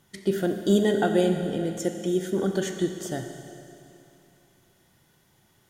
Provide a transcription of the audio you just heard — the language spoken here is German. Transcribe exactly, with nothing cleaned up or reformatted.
die von Ihnen erwähnten Initiativen unterstütze.